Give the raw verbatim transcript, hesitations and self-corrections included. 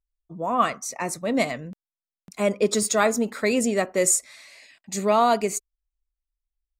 want as women. And it just drives me crazy that this drug is